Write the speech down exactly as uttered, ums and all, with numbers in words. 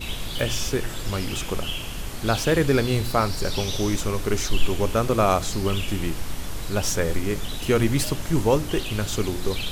S maiuscola. La serie della mia infanzia con cui sono cresciuto guardandola su M T V. La serie che ho rivisto più volte in assoluto.